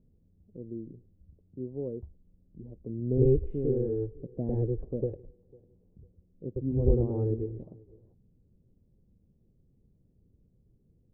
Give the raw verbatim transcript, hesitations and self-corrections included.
or the your voice, you have to make, make sure that that, that is clipped if, if you, you want to monitor yourself.